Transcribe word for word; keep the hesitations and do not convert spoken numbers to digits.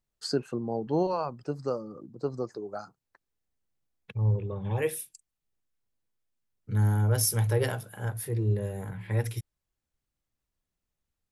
تفصل في الموضوع بتفضل بتفضل توجعك. اه والله عارف. انا بس محتاجة أقف- اقفل آه، حاجات